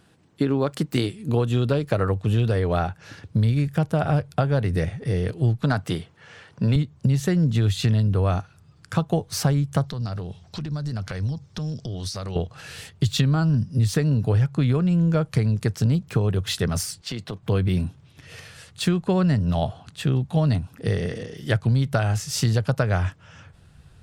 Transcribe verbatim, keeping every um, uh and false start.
いるわけでごじゅう代からろくじゅう代は右肩上がりで、えー、多くなってにせんじゅうななねん度は過去最多となるこれまで中へ最も多さるいちまんにせんごひゃくよにんが献血に協力しています。チートトイビン中高年の中高年、えー、薬味たしじゃ方が